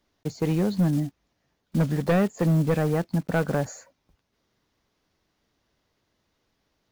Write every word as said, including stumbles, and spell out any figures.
серьезными, наблюдается невероятный прогресс.